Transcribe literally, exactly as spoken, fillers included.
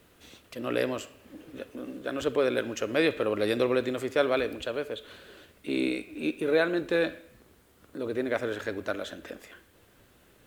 que no leemos, ya, ya no se puede leer muchos medios, pero leyendo el boletín oficial vale muchas veces. Y, y, y realmente lo que tiene que hacer es ejecutar la sentencia.